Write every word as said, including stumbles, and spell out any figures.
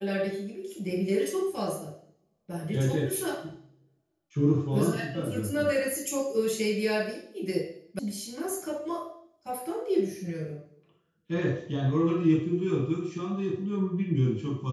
Lerdeki gibi ki demileri çok fazla. Bence Evet, çok evet. güzel. Çoruh falan Özellikle süper Fırtına zaten. Deresi çok, ııı, şey bir yer değil miydi? Biçilmez kapma kaftan diye düşünüyorum. Evet, yani oralarda yapılıyordu. Şu anda yapılıyor mu bilmiyorum çok fa